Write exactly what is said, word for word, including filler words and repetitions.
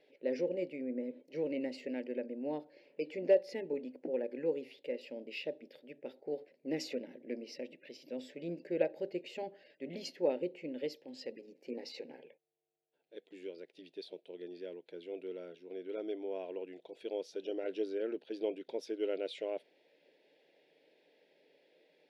La journée du huit mai, journée nationale de la mémoire, est une date symbolique pour la glorification des chapitres du parcours national. Le message du président souligne que la protection de l'histoire est une responsabilité nationale. Et plusieurs activités sont organisées à l'occasion de la journée de la mémoire. Lors d'une conférence, Jamal Al-Jazair, le président du Conseil de la Nation, a